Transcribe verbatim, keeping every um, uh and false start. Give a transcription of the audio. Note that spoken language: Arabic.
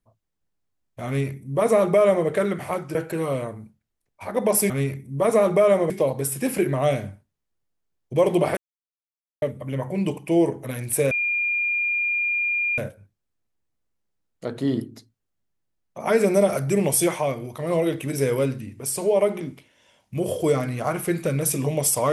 يعني بزعل بقى لما بكلم حد كده يعني، حاجة بسيطة يعني، بزعل بقى لما بسيطة بس تفرق معاه. وبرضه بحس قبل ما أكون دكتور أنا إنسان. اكيد. عايز إن أنا أديله نصيحة، وكمان هو راجل كبير زي والدي، بس هو راجل مخه يعني، عارف أنت الناس اللي هم الصعايدة